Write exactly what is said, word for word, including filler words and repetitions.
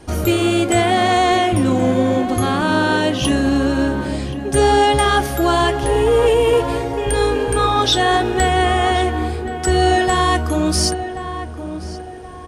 Fidèle ombrage de la foi qui ne ment jamais, de la consolation.